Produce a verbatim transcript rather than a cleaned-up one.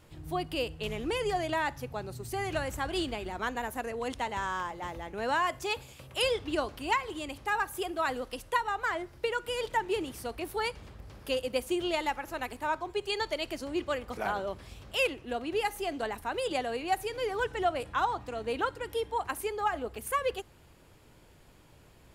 fue que en el medio de la H, cuando sucede lo de Sabrina y la mandan a hacer de vuelta la, la, la nueva H, él vio que alguien estaba haciendo algo que estaba mal, pero que él también hizo, que fue que decirle a la persona que estaba compitiendo tenés que subir por el costado. Claro. Él lo vivía haciendo, la familia lo vivía haciendo y de golpe lo ve a otro del otro equipo haciendo algo que sabe que...